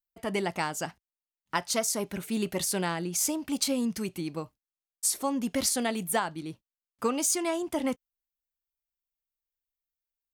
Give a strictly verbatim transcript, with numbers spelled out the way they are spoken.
della casa. Accesso ai profili personali semplice e intuitivo. Sfondi personalizzabili. Connessione a internet